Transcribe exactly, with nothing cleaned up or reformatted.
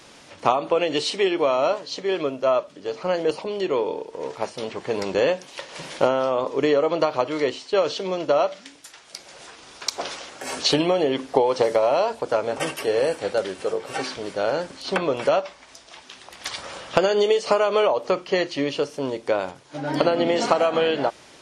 다음번에 이제 십일과 십일 문답, 이제 하나님의 섭리로 갔으면 좋겠는데, 어, 우리 여러분 다 가지고 계시죠? 신문답. 질문 읽고 제가 그 다음에 함께 대답 읽도록 하겠습니다. 신문답. 하나님이 사람을 어떻게 지으셨습니까? 하나님이 사람을